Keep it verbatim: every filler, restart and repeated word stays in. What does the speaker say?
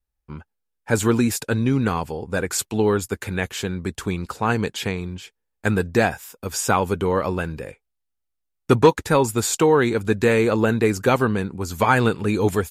has released a new novel that explores the connection between climate change and the death of Salvador Allende. The book tells the story of the day Allende's government was violently overthrown